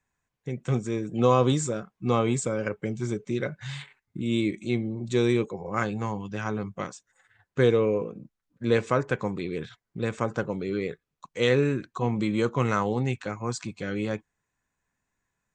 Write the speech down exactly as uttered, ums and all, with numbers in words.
Entonces no avisa, no avisa, de repente se tira y, y yo digo como, ay, no, déjalo en paz. Pero le falta convivir, le falta convivir. Él convivió con la única husky que había